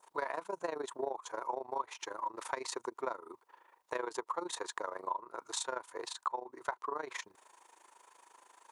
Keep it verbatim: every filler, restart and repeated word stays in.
Wherever there is water or moisture on the face of the globe, there is a process going on at the surface called evaporation.